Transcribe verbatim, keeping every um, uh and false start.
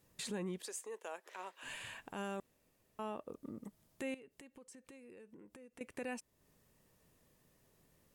myšlení, přesně tak. A, a, a ty, ty pocity, ty, ty, které